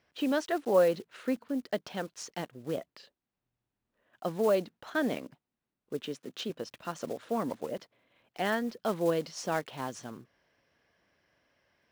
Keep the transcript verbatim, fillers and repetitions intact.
She must avoid frequent attempts at wit. Avoid punning, which is the cheapest possible form of wit, and avoid sarcasm.